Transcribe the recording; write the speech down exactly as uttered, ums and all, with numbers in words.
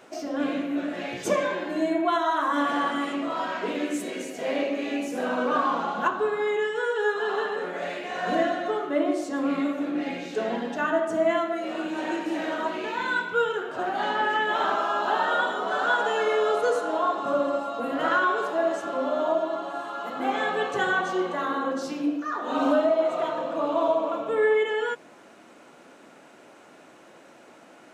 Tell me why, why is this taking so long? Operator, information. information. Don't try to tell me I'm not but a clown. Mother used to swamp when I was very small, and every time she died, she always got the call.